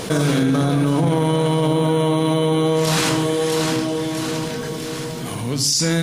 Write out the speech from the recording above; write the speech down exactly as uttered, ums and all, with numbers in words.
منو حسین